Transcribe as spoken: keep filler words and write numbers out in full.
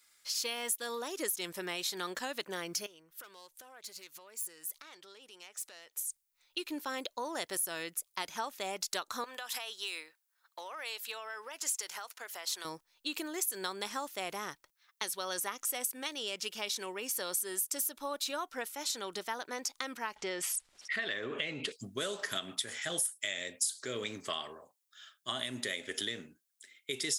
shares the latest information on COVID nineteen from authoritative voices and leading experts. You can find all episodes at health ed dot com dot a u. Or if you're a registered health professional, you can listen on the Health Ed app, as well as access many educational resources to support your professional development and practice. Hello and welcome to Health Ed's Going Viral. I am David Lim. It is